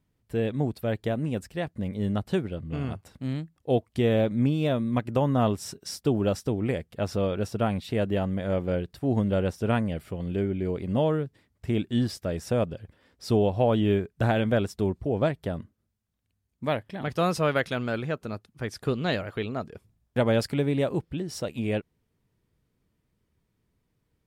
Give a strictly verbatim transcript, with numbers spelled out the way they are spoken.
motverka nedskräpning i naturen bland annat. Mm. Mm. Och eh, med McDonalds stora storlek, alltså restaurangkedjan med över tvåhundra restauranger från Luleå i norr till Ystad i söder, så har ju det här en väldigt stor påverkan. Verkligen. McDonalds har ju verkligen möjligheten att faktiskt kunna göra skillnad ju. Grabbar, jag skulle vilja upplysa er